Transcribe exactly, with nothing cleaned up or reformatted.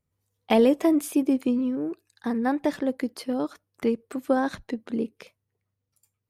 Elle est ainsi devenue un interlocuteur des pouvoirs publics.